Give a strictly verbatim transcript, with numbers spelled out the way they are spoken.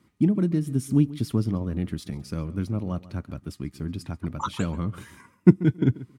You know what it is? This week just wasn't all that interesting, so there's not a lot to talk about this week, so we're just talking about the show, huh?